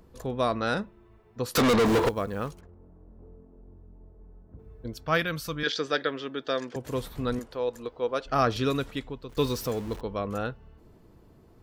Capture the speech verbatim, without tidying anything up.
chowane. Dostępne do blokowania. Więc Pyrem sobie jeszcze zagram, żeby tam po prostu na nim to odblokować. A, zielone piekło to to zostało odblokowane.